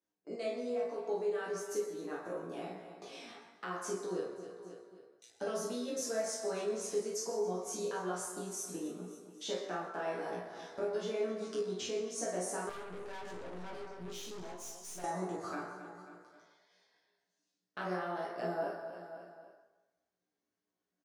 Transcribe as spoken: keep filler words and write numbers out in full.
není jako povinná disciplína pro mě. A cituju. Rozvíjím své spojení s fyzickou mocí a vlastnictvím, šeptal Tyler, protože jenom díky ničení sebe sama dokážu odhalit vyšší moc svého ducha. A dále, uh,